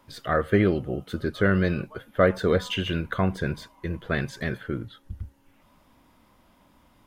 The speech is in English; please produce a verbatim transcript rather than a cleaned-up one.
are available to determine phytoestrogen content in plants and food.